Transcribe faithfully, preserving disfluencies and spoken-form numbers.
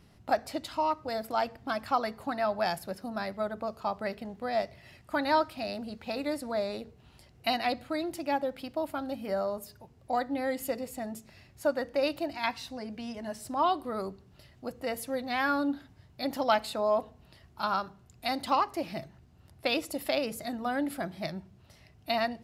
But to talk with, like my colleague Cornel West, with whom I wrote a book called Breaking Bread, Cornel came, he paid his way, and I bring together people from the Hills, ordinary citizens, so that they can actually be in a small group with this renowned intellectual um, and talk to him face to face and learn from him. And